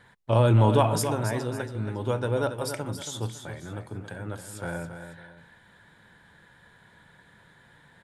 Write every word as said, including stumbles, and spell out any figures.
اه الموضوع اصلا عايز اقول لك ان الموضوع ده بدأ اصلا بالصدفة. يعني انا كنت انا في